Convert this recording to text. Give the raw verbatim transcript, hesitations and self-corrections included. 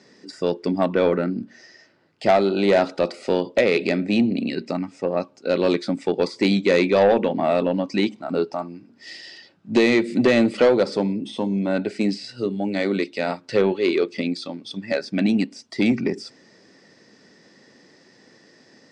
för att de hade då den kallhjärtat för egen vinning utan för att, eller liksom för att stiga i graderna eller något liknande, utan det är, det är en fråga som, som det finns hur många olika teorier kring som, som helst, men inget tydligt.